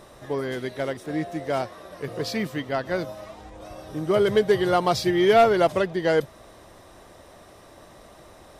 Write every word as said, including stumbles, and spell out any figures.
De, de característica específica. Acá, indudablemente que la masividad de la práctica de